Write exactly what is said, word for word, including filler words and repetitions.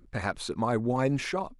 perhaps at my wine shop.